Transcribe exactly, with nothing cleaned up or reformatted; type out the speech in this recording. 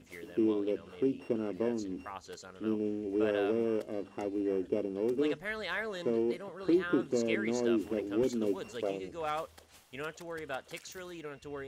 Then, well, you know, maybe in our bones, in process, I don't know. Meaning we but, are um, aware of how we are getting older. Like, apparently Ireland, so they don't really have scary stuff when it comes to the woods. Like, you can go out, you don't have to worry about ticks, really. You don't have to worry